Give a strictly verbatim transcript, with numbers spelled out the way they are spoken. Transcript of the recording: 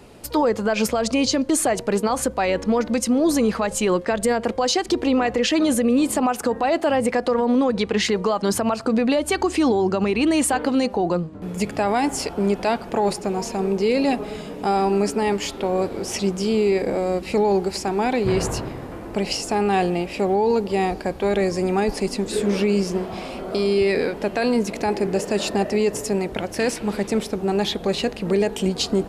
«Сто – это даже сложнее, чем писать», признался поэт. Может быть, музы не хватило. Координатор площадки принимает решение заменить самарского поэта, ради которого многие пришли в главную самарскую библиотеку, филологом Ириной Исаковной Коган. Диктовать не так просто на самом деле. Мы знаем, что среди филологов Самары есть профессиональные филологи, которые занимаются этим всю жизнь. И тотальный диктант – это достаточно ответственный процесс. Мы хотим, чтобы на нашей площадке были отличники.